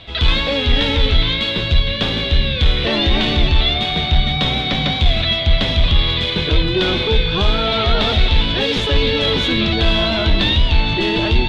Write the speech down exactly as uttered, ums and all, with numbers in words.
Đồng điều khúc hát hãy say hiếu dừng ngàn để anh